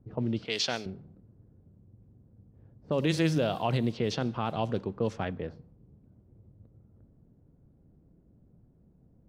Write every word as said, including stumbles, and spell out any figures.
communication. So this is the authentication part of the Google Firebase.